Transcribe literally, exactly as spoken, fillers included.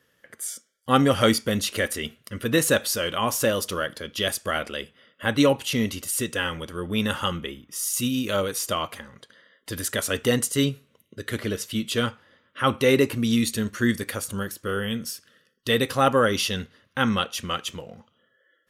I'm your host, Ben Cicchetti, and for this episode, our sales director, Jess Bradley, had the opportunity to sit down with Rowena Humby, C E O at StarCount, to discuss identity, the cookieless future, how data can be used to improve the customer experience, data collaboration, and much, much more.